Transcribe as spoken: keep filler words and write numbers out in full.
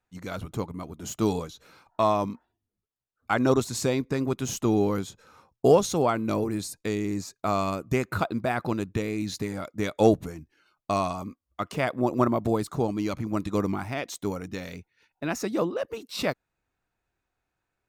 you guys were talking about with the stores. Um, I noticed the same thing with the stores. Also, I noticed is uh, they're cutting back on the days they're they're open. Um, a cat, one, one of my boys called me up. He wanted to go to my hat store today, and I said, "Yo, let me check."